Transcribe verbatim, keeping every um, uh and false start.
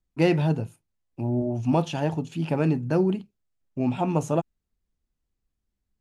جايب هدف، وفي ماتش هياخد فيه كمان الدوري، ومحمد صلاح